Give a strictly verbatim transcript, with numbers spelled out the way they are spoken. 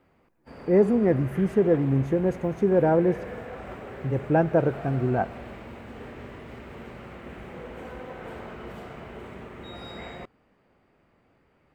Es un edificio de dimensiones considerables de planta rectangular.